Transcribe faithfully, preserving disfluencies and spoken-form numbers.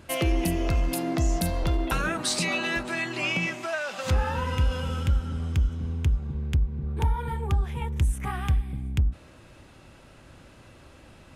I'm still a believer. Morning will hit the sky.